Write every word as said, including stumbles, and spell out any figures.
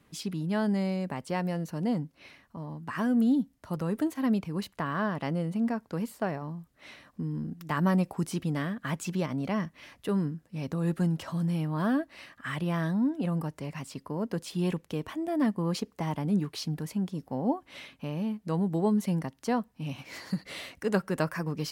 이십이 년을 맞이하면서는 어, 마음이 더 넓은 사람이 되고 싶다라는 생각도 했어요. 음, 나만의 고집이나 아집이 아니라 좀 예, 넓은 견해와 아량 이런 것들 가지고 또 지혜롭게 판단하고 싶다라는 욕심도 생기고 예, 너무 모범생 같죠? 예, 끄덕끄덕 하고 계신